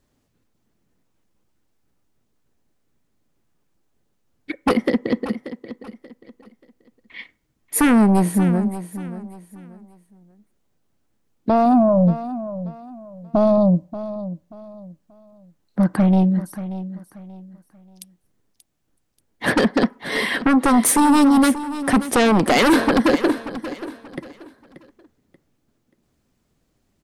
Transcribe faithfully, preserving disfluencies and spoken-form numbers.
そうなんです。そうなんです。うん。うん。わかります。本当についでにね、買っちゃうみたいな。